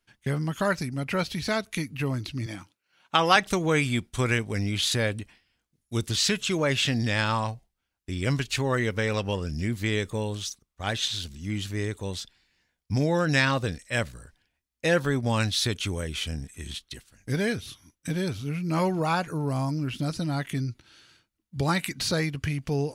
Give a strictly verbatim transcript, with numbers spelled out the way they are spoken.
Kevin McCarthy, my trusty sidekick, joins me now. I like the way you put it when you said, with the situation now, the inventory available in new vehicles, the prices of used vehicles, more now than ever, everyone's situation is different. It is. It is. There's no right or wrong. There's nothing I can blanket say to people